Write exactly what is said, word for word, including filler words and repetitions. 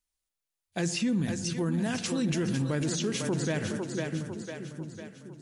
As humans, we're naturally driven by the search for better.